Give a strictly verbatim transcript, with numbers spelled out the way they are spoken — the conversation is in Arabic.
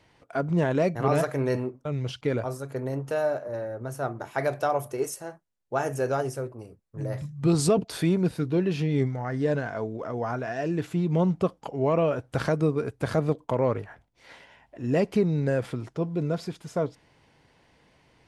ابني علاج يعني بناء قصدك ان على المشكله. قصدك ان انت آه، مثلا بحاجه بتعرف تقيسها، واحد زائد واحد يساوي اتنين من الاخر. بالظبط، في ميثودولوجي معينه، او او على الاقل في منطق ورا اتخاذ اتخاذ القرار يعني. لكن في الطب النفسي في تسعة